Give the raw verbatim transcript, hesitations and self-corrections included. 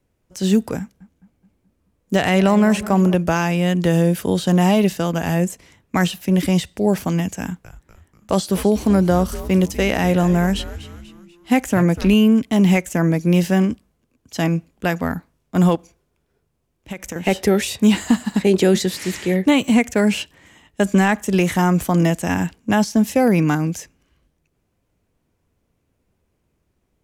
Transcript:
te zoeken. De eilanders kammen de baaien, de heuvels en de heidevelden uit, maar ze vinden geen spoor van Netta. Pas de volgende dag vinden twee eilanders, Hector McLean en Hector McNiven, het zijn blijkbaar een hoop Hectors. Hectors? Ja. Geen Josephs dit keer. Nee, Hectors. Het naakte lichaam van Netta naast een ferry mount.